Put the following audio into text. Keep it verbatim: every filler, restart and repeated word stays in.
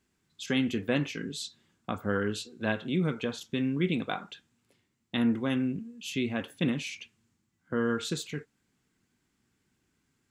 strange adventures of hers that you have just been reading about. And when she had finished, her sister